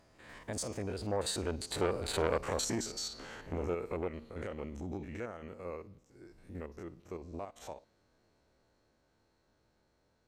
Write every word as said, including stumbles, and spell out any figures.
and something that is more suited to, to a prosthesis. You know, the, when, again, when Google began, uh, you know, the, the laptop